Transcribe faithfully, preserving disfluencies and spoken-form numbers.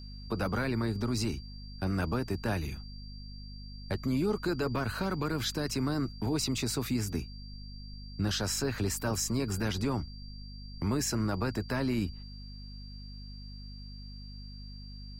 Подобрали моих друзей, Аннабет и Талию. От Нью-Йорка до Бар-Харбора в штате Мэн восемь часов езды. На шоссе хлестал снег с дождем. Мы с Аннабет и Талией